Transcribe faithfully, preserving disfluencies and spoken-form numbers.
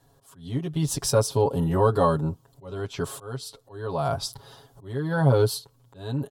For you to be successful in your garden, whether it's your first or your last, we are your hosts, Ben